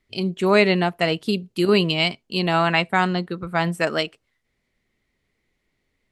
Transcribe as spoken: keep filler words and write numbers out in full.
enjoy it enough that I keep doing it, you know, and I found a group of friends that like